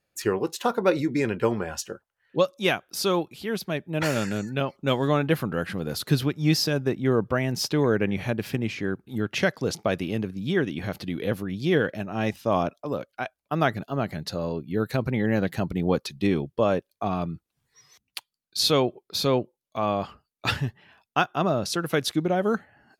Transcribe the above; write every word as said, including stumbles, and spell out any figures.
here. Let's talk about you being a Dome Master. Well, yeah. So here's my no, no, no, no, no, no. We're going a different direction with this because what you said that you're a brand steward and you had to finish your your checklist by the end of the year that you have to do every year. And I thought, look, I, I'm not gonna I'm not gonna tell your company or any other company what to do. But um, so so uh, I, I'm a certified scuba diver.